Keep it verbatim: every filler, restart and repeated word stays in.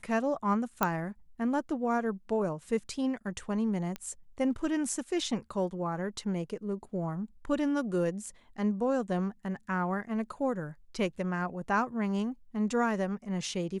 kettle on the fire and let the water boil fifteen or twenty minutes, then put in sufficient cold water to make it lukewarm. Put in the goods and boil them an hour and a quarter. Take them out without wringing and dry them in a shady